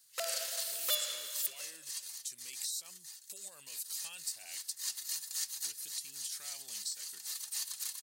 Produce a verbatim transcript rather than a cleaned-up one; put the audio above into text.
Players are required to make some form of contact with the team's traveling secretary.